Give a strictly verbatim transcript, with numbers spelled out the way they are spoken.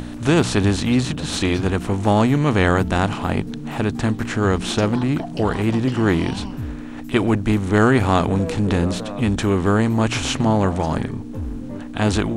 This, it is easy to see that if a volume of air at that height had a temperature of seventy or eighty degrees, it would be very hot when condensed into a very much smaller volume, as it